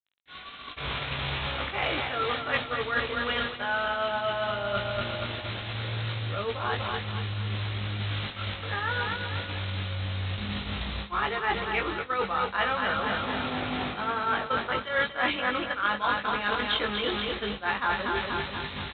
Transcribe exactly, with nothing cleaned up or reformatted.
Okay, so it looks like we're working with uh, robot. Uh, why did I think it was a robot? I don't know. Uh, it looks like there's a hand with an eyeball coming out of the chimney, since that happens.